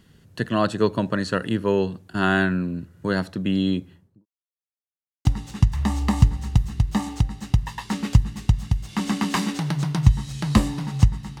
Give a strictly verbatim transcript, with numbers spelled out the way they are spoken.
technological companies are evil and we have to be